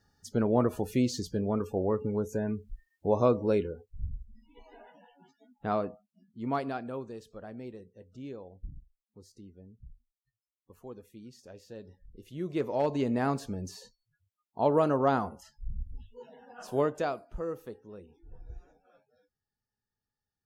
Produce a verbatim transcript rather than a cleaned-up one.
It's been a wonderful feast. It's been wonderful working with them. We'll hug later. Now, you might not know this, but I made a, a deal with Stephen before the feast. I said, if you give all the announcements, I'll run around. It's worked out perfectly.